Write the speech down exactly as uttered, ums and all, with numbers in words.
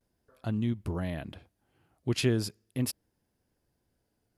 a new brand, which is in